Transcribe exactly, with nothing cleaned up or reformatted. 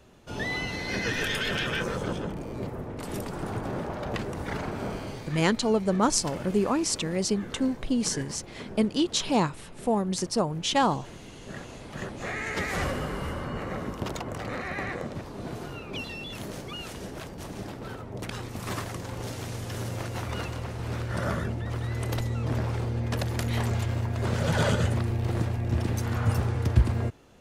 The mantle of the mussel or the oyster is in two pieces, and each half forms its own shell.